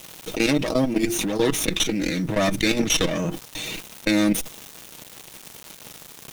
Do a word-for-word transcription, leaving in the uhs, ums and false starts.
and only thriller fiction improv game show. And